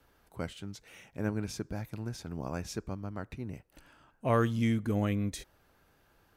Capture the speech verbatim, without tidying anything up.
questions, and I'm going to sit back and listen while I sip on my martini. Are you going to